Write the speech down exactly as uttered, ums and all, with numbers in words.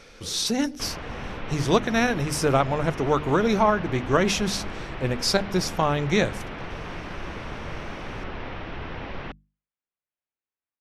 Since he's looking at it and he said, I'm going to have to work really hard to be gracious and accept this fine gift.